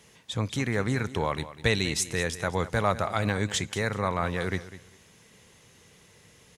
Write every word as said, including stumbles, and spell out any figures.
Se on kirja virtuaalipelistä ja sitä voi pelata aina yksi kerrallaan ja yrittää